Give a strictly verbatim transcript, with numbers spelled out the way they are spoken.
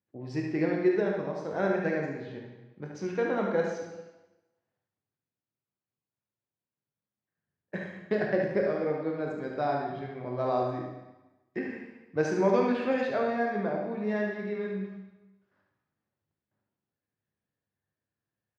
وزدت جامد جدا، فانا اصلا انا محتاج انزل الجيم. بس المشكله ان انا مكسل. دي اغرب جمله سمعتها عن الجيم والله العظيم. بس الموضوع مش وحش قوي يعني، مقبول يعني، يجي منه.